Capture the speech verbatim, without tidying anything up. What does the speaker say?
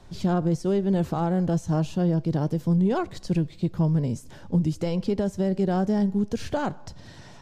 Ich habe soeben erfahren, dass Harsha ja gerade von New York zurückgekommen ist. Und ich denke, das wäre gerade ein guter Start.